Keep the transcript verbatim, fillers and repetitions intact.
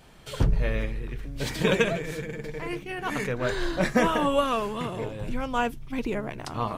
Hey. Hey, you're not. Okay, wait. Whoa, whoa, whoa. Yeah, yeah. You're on live radio right now. Oh,